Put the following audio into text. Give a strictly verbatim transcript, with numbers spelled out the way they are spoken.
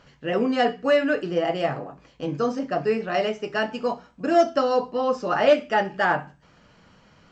Reúne al pueblo y le daré agua. Entonces cantó Israel a este cántico, brotó pozo, a él cantad.